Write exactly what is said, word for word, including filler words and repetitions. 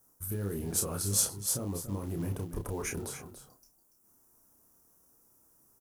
varying sizes, some of monumental proportions.